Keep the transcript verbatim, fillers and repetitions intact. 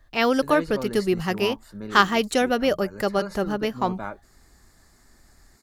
এওঁলোকৰ প্ৰতিটো বিভাগে সাহায্যৰ বাবে ঐক্যবদ্ধভাৱে সম